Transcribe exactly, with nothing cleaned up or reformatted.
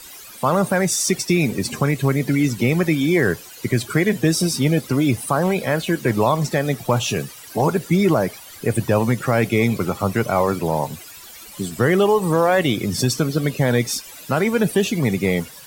Final Fantasy sixteen is twenty twenty-three's Game of the Year because Creative Business Unit three finally answered the long-standing question, what would it be like if a Devil May Cry game was one hundred hours long? There's very little variety in systems and mechanics, not even a fishing minigame,